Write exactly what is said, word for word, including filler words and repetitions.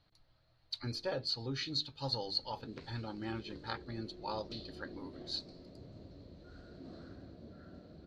Instead, solutions to puzzles often depend on managing Pac-Man's wildly different moves.